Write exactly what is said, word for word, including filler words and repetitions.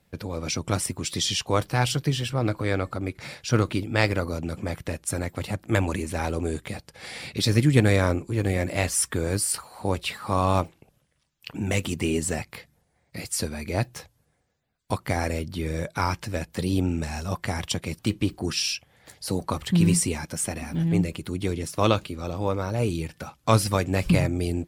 olvasok klasszikust is, és kortársat is, és vannak olyanok, amik sorok így megragadnak, megtetszenek, vagy hát memorizálom őket. És ez egy ugyanolyan, ugyanolyan eszköz, hogyha megidézek egy szöveget, akár egy átvett rímmel, akár csak egy tipikus szókapcs kiviszi át a szerelmet. Mm. Mindenki tudja, hogy ezt valaki valahol már leírta. Az vagy nekem, mint